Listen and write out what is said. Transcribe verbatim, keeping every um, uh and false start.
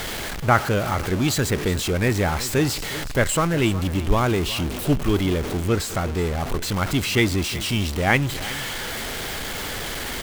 Dacă ar trebui să se pensioneze astăzi, persoanele individuale și cuplurile cu vârsta de aproximativ șaizeci și cinci de ani